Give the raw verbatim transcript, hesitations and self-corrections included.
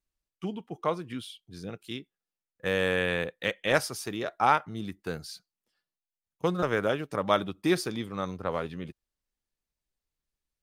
tudo por causa disso, dizendo que é, é, essa seria a militância. Quando, na verdade, o trabalho do Terça Livre não era um trabalho de militância.